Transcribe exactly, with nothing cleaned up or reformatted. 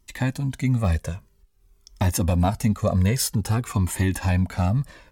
und ging weiter. Als aber Martinko am nächsten Tag vom Feld heimkam,